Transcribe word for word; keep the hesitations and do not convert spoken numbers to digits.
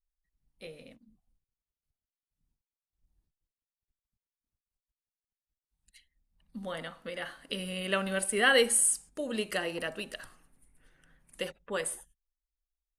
Eh, bueno, mira, eh, la universidad es pública y gratuita. Después,